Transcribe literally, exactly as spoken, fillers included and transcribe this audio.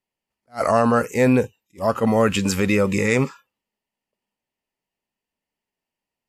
bat armor in the Arkham Origins video game.